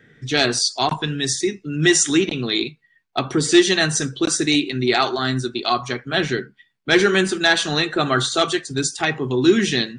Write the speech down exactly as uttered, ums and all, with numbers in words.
suggests, often misle- misleadingly, a precision and simplicity in the outlines of the object measured. Measurements of national income are subject to this type of illusion